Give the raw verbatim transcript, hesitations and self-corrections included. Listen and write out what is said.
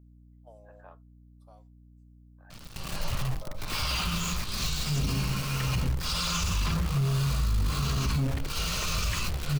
นะครับครับ